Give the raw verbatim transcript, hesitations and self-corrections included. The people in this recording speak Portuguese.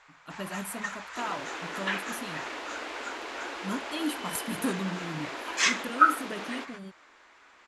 apesar de ser uma capital. Então, tipo assim, não tem espaço para todo mundo. O trânsito daqui com